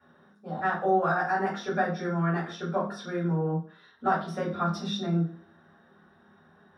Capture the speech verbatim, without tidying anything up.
Yeah. Uh, or uh, an extra bedroom or an extra box room or, like you say, partitioning.